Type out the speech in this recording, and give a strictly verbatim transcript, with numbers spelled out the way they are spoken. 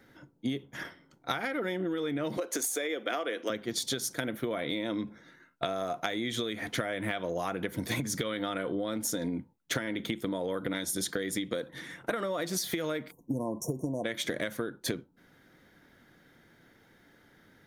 Yeah, I don't even really know what to say about it. Like, it's just kind of who I am. Uh, I usually try and have a lot of different things going on at once and trying to keep them all organized is crazy. But I don't know. I just feel like, you know, taking that extra effort to